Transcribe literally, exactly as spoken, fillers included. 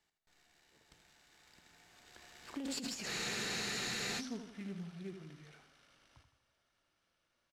Включи психологию фильма «Револьвер».